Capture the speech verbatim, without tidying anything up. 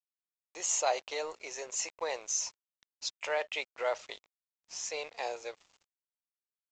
This cycle is in sequence stratigraphy, seen as a